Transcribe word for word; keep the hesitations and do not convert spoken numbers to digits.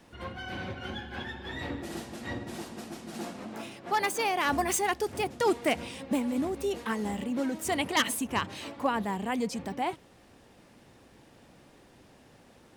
Buonasera, buonasera a tutti e a tutte. Benvenuti alla Rivoluzione Classica, qua da Radio Città Aperta.